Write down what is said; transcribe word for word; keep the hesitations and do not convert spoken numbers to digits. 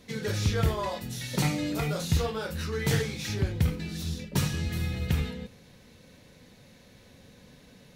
The shots and the summer creations.